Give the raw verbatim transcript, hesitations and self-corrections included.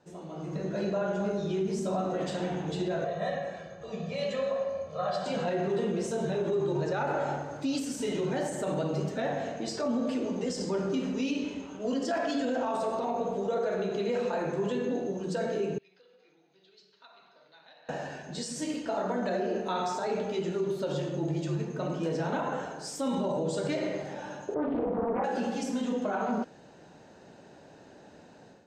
संबंधित है। कई बार जो है ये भी सवाल परीक्षा में पूछे जाते हैं। तो ये जो राष्ट्रीय हाइड्रोजन मिशन है वो दो हज़ार तीस से जो है संबंधित है। इसका मुख्य उद्देश्य बढ़ती हुई ऊर्जा की जो है आवश्यकताओं को पूरा करने के लिए हाइड्रोजन को ऊर्जा के एक विकल्प के रूप में जो स्थापित करना है, जिससे कि कार्बन डाइऑक्साइड के जो है उत्सर्जन को भी जो है कम किया जाना संभव हो सके। दो हज़ार इक्कीस में जो प्रारंभ